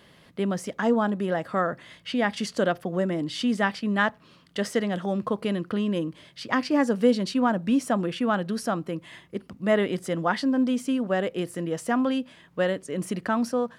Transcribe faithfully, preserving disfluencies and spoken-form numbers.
They must say, I want to be like her. She actually stood up for women. She's actually not just sitting at home cooking and cleaning. She actually has a vision. She want to be somewhere. She want to do something. It, whether it's in Washington, D C, whether it's in the Assembly, whether it's in City Council,